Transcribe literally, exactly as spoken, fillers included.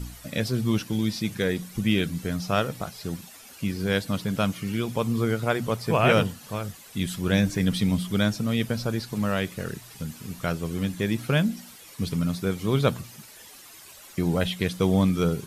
essas duas que o Louis C K podia pensar, pá, se ele quiser, se nós tentarmos fugir, ele pode nos agarrar e pode ser claro, pior. Claro. E o segurança, ainda por cima um segurança, não ia pensar isso com Mariah Carey. Portanto, o caso obviamente que é diferente, mas também não se deve valorizar, porque eu acho que esta onda